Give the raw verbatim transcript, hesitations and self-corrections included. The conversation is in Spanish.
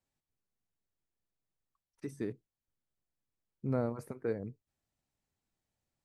Sí, sí. No, bastante bien.